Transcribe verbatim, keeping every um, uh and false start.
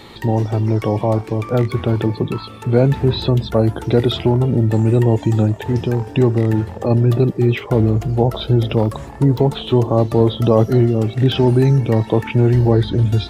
small hamlet of Harper, as the title suggests. When his son Spike gets stolen in the middle of the night, Peter Dewberry, a middle-aged father, walks his dog. He walks through Harper's dark areas, disobeying the cautionary voice in his